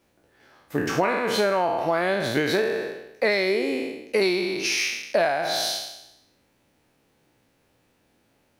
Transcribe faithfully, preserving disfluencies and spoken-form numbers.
For twenty percent off plans, visit A H S